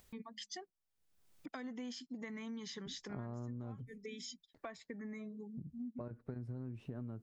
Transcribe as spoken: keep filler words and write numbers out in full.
duymak için. Öyle değişik bir deneyim yaşamıştım. Ben. Anladım. Böyle değişik başka deneyim buldum. Bak ben sana bir şey anlat.